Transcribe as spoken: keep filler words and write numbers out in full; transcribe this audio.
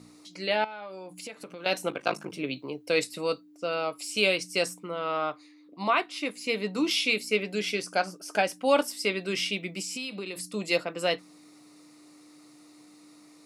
для всех, кто появляется на британском телевидении. То есть вот э, все, естественно, матчи, все ведущие, все ведущие Sky Sports, все ведущие би би си были в студиях обязательно.